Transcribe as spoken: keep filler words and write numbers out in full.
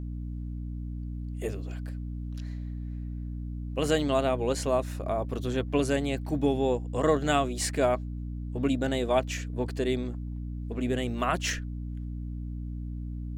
Je to tak. Plzeň Mladá Boleslav, a protože Plzeň je Kubovo rodná výska, oblíbený vač, o kterým oblíbený mač,